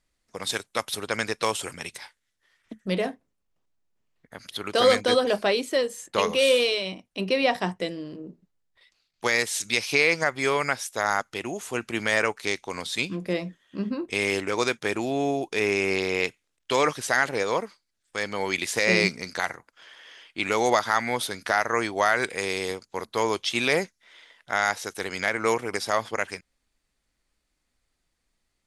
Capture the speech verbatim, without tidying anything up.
conocer to- absolutamente todo Sudamérica. Mira, todo, Absolutamente todos los países. ¿En todos. qué, en qué viajaste? En... Pues viajé en avión hasta Perú, fue el primero que conocí. Ok. Ujú. Eh, luego de Perú, eh, todos los que están alrededor, pues me movilicé Sí. en, en carro. Y luego bajamos en carro igual eh, por todo Chile hasta terminar y luego regresamos por Argentina.